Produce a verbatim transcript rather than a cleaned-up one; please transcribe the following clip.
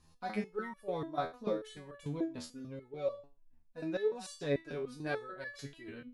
I can bring forward my clerks who were to witness the new will, and they will state that it was never executed.